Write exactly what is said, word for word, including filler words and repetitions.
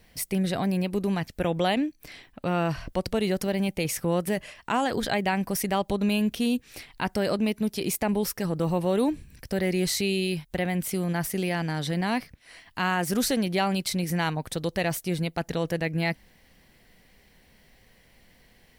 s tým, že oni nebudú mať problém uh, podporiť otvorenie tej schôdze, ale už aj Danko si dal podmienky a to je odmietnutie Istanbulského dohovoru, ktoré rieši prevenciu násilia na ženách a zrušenie diaľničných známok, čo doteraz tiež nepatrilo teda k nejak